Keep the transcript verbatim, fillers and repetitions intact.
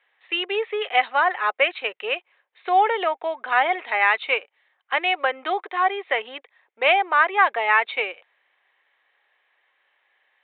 CBC અહેવાલ આપે છે કે સોળ લોકો ઘાયલ થયા છે અને બંદૂકધારી સહિત બે માર્યા ગયા છે.